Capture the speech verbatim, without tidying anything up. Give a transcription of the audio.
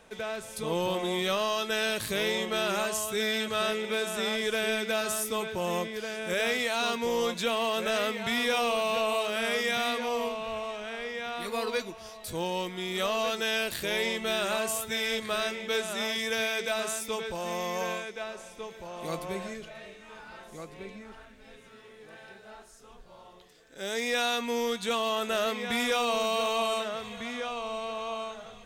تو میان خیمه هستی، من به زیر دست و پا. ای عمو جانم بیا، ای عمو. یه بار بگو. تو میان خیمه هستی، من به زیر دست و پا. یاد بگیر، یاد بگیر. ای عمو جانم بیا.